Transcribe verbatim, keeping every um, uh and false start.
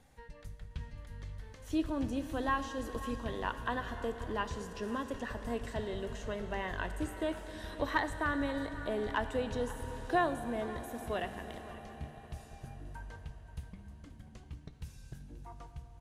فيكم تضيفوا لاشز وفيكم لا. انا حطيت لاشز دراماتيك لحتى هيك خلي اللوك شوي مبين ارتستيك، وحاستعمل الاوتريجس كيرلز من سيفورا كمان.